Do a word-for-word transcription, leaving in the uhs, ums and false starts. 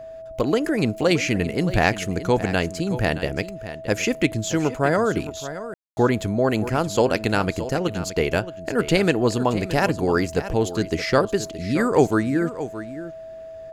But lingering inflation and impacts from the COVID nineteen pandemic have shifted consumer priorities. According to Morning Consult economic intelligence data, entertainment was among the categories that posted the sharpest year-over-year